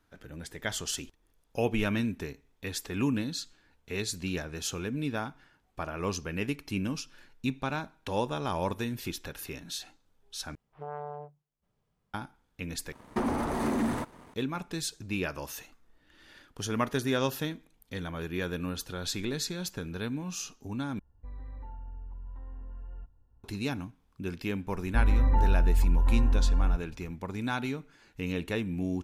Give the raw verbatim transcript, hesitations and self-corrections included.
pero en este caso sí. Obviamente, este lunes es día de solemnidad para los benedictinos y para toda la orden cisterciense. San en este el martes día doce. Pues el martes día doce, en la mayoría de nuestras iglesias tendremos una cotidiano del tiempo ordinario, de la decimoquinta semana del tiempo ordinario, en el que hay mucho